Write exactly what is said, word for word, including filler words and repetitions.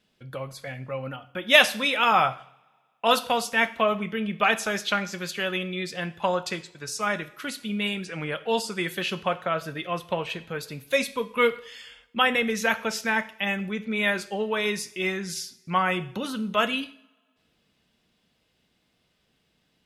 a Gogs fan growing up. But yes, we are Ozpol Snack Pod. We bring you bite-sized chunks of Australian news and politics with a side of crispy memes, and we are also the official podcast of the Ozpol Shitposting Facebook group. My name is Zachla Snack, and with me as always is my bosom buddy,